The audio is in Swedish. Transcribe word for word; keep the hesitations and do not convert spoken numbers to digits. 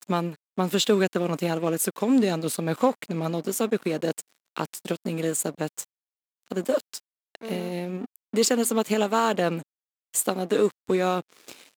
man, man förstod att det var något allvarligt, så kom det ändå som en chock när man nåddes av beskedet att drottning Elisabeth hade dött. Mm. Eh, det kändes som att hela världen stannade upp, och jag,